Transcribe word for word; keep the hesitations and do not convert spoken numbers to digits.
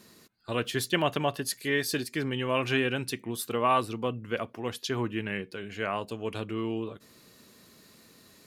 Ale čistě matematicky si vždycky zmiňoval, že jeden cyklus trvá zhruba dvě a půl až tři hodiny, takže já to odhaduju tak